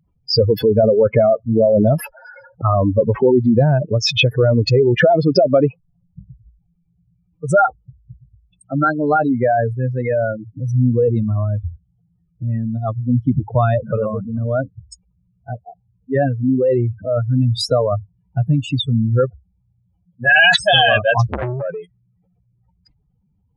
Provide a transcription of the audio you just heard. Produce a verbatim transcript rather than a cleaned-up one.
So hopefully that'll work out well enough. Um, but before we do that, let's check around the table. Travis, what's up, buddy? What's up? I'm not going to lie to you guys. There's a uh, there's a new lady in my life. And I'm going to keep it quiet, but uh, you know what? I, yeah, there's a new lady. Uh, her name's Stella. I think she's from Europe. Nah, Stella, that's pretty funny.